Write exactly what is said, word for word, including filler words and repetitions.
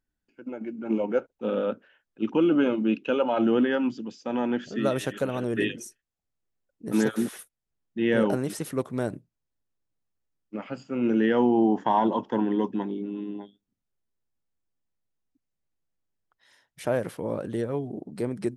تفيدنا جدا لو جت. آه، الكل بي- بيتكلم عن ويليامز، بس انا لا، نفسي مش هتكلم عن دياب. ويليامز. انا نفسك في انا لياو. نفسي في لوكمان. انا حاسس ان لياو فعال اكتر من لوكمان. مش عارف، هو لياو جامد